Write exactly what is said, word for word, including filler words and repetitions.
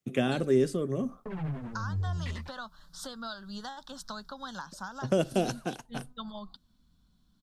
Card y eso, ¿no? Ándale, y- pero se me olvida que estoy como en la sala, ¿sí? Entonces, como